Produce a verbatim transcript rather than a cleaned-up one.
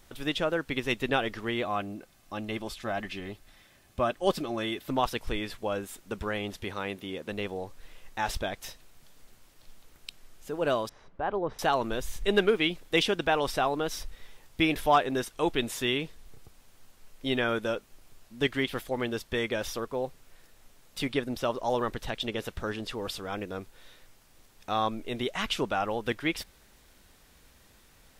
with each other because they did not agree on, on naval strategy. But ultimately, Themistocles was the brains behind the, the naval aspect. So what else? Battle of Salamis. In the movie, they showed the Battle of Salamis being fought in this open sea. You know, the the Greeks were forming this big uh, circle to give themselves all-around protection against the Persians who were surrounding them. Um, in the actual battle, the Greeks